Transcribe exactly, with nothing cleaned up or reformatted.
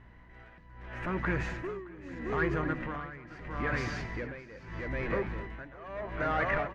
Focus. Eyes on the prize. Yes, you made it. You made it. And, oh, no, I can't.